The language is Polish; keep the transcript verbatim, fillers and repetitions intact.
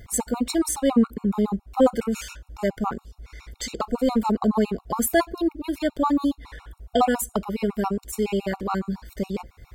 zakończymy swoją moją podróż do Japonii. Czyli opowiem Wam o moim ostatnim dniu w Japonii oraz opowiem Wam, co ja jadłam w tej